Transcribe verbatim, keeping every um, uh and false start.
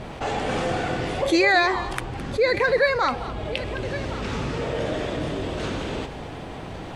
Kira, Kira, come to Grandma.